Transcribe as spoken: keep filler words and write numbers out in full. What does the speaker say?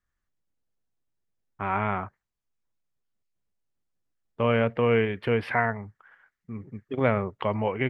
À, tôi tôi chơi sang, ừ, tức là có mỗi cái